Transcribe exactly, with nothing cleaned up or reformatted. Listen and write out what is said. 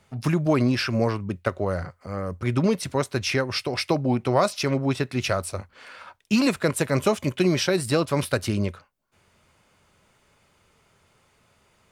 В любой нише может быть такое. Э, Придумайте просто, чем, что, что будет у вас, чем вы будете отличаться. Или, в конце концов, никто не мешает сделать вам статейник.